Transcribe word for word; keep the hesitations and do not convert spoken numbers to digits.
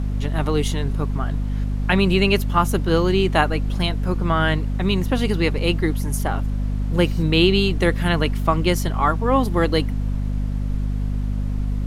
evolution in Pokemon. I mean, do you think it's possibility that like plant Pokemon, I mean, especially because we have egg groups and stuff, like maybe they're kind of like fungus in our worlds where like